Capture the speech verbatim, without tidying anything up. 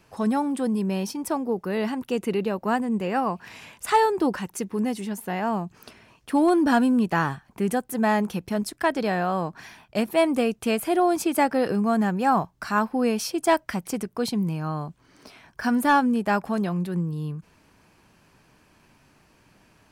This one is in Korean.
권영조님의 신청곡을 함께 들으려고 하는데요. 사연도 같이 보내주셨어요. 좋은 밤입니다. 늦었지만 개편 축하드려요. 에프엠 데이트의 새로운 시작을 응원하며 가호의 시작 같이 듣고 싶네요. 감사합니다, 권영조님.